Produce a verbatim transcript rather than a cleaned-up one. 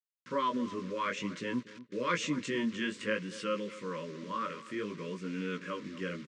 problems with Washington. Washington just had to settle for a lot of field goals and ended up helping get them